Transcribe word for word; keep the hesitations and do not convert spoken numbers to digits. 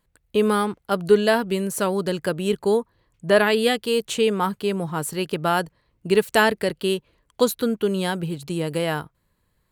امام عبد اللہ بن سعود الکبیر کو درعیہ کے چھ ماہ کے محاصرے کے بعد گرفتار کرکے قسطنطنیہ بھیج دیا گیا۔